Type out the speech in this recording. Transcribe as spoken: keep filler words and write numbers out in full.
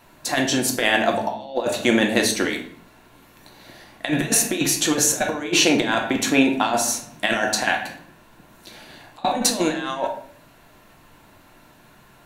attention span of all of human history. And this speaks to a separation gap between us and our tech. Up until now,